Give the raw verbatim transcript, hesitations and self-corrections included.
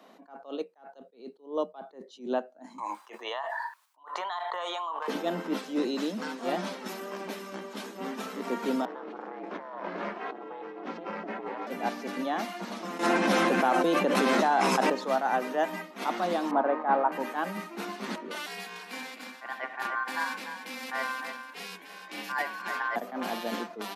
Katolik K T P itu lo pada jilat gitu ya. Kemudian ada yang membagikan video ini ya, bagaimana asiknya, tetapi ketika ada suara azan, apa yang mereka lakukan? Akan azan itu.